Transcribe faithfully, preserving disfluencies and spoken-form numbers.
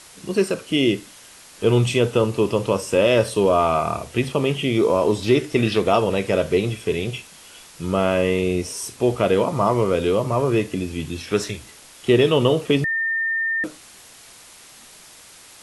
Não sei se é porque eu não tinha tanto, tanto acesso a... Principalmente a, os jeitos que eles jogavam, né? Que era bem diferente. Mas... Pô, cara, eu amava, velho. Eu amava ver aqueles vídeos. Tipo assim, querendo ou não, fez...